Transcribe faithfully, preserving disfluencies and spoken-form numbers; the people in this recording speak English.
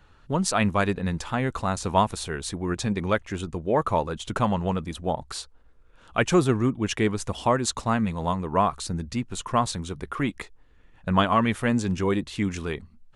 Once I invited an entire class of officers who were attending lectures at the War College to come on one of these walks. I chose a route which gave us the hardest climbing along the rocks and the deepest crossings of the creek, and my army friends enjoyed it hugely.